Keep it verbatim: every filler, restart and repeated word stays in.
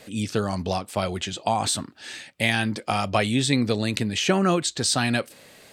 Ether on BlockFi, which is awesome. And uh, by using the link in the show notes to sign up